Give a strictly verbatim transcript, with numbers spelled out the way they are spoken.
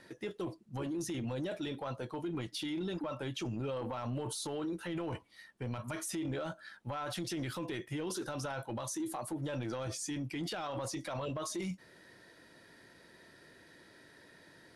tiếp tục với những gì mới nhất liên quan tới Covid mười chín, liên quan tới chủng ngừa và một số những thay đổi về mặt vaccine nữa. Và chương trình thì không thể thiếu sự tham gia của bác sĩ Phạm Phúc Nhân được rồi. Xin kính chào và xin cảm ơn bác sĩ.